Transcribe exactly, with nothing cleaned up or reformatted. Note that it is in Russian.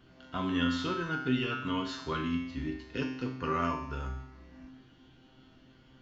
А мне особенно приятно вас хвалить, ведь это правда.